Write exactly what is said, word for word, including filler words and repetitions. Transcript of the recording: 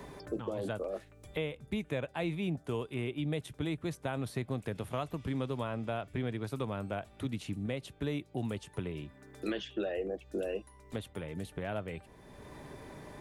No, esatto. E Peter, hai vinto eh, i match play quest'anno, sei contento? Fra l'altro, prima domanda, prima di questa domanda, tu dici match play o match play? Match play, match play. Match play, match play alla vecchia.